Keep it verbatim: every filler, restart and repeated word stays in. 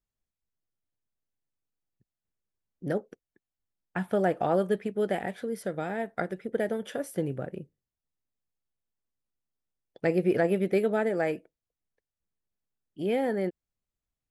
Nope. I feel like all of the people that actually survive are the people that don't trust anybody. Like if you like if you think about it, like yeah, and then